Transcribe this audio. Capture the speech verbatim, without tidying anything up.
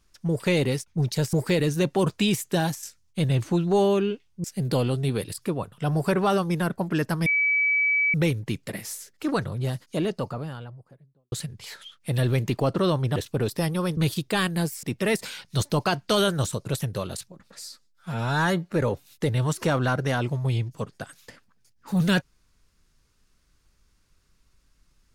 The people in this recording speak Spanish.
mujeres, muchas mujeres deportistas en el fútbol, en todos los niveles. Que bueno, la mujer va a dominar completamente veintitrés. Que bueno, ya, ya le toca, ¿verdad? A la mujer en todos los sentidos. En el veinticuatro domina, pero este año mexicanas, veintitrés, nos toca a todas nosotros en todas las formas. Ay, pero tenemos que hablar de algo muy importante. Una